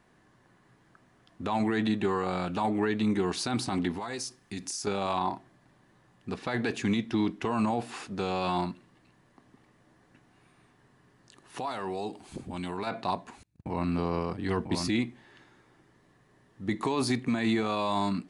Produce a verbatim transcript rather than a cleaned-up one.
downgraded your uh, downgrading your Samsung device, it's uh, the fact that you need to turn off the firewall on your laptop or on uh, your P C, because it may uh,